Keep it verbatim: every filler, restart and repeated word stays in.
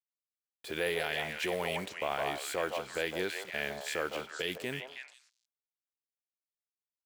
Today I am joined by Sergeant Vegas and Sergeant Bacon.